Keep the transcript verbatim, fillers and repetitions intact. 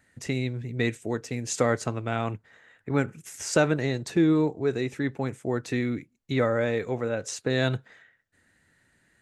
team. He made fourteen starts on the mound. He went seven and two with a three point four two E R A over that span.